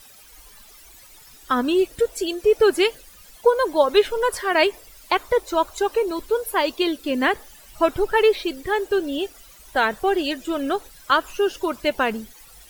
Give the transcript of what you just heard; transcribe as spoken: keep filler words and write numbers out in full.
আমি একটু চিন্তিত যে কোনো গবেষণা ছাড়াই একটা চকচকে নতুন সাইকেল কেনার হঠকারী সিদ্ধান্ত নিয়ে তারপর এর জন্য আফসোস করতে পারি।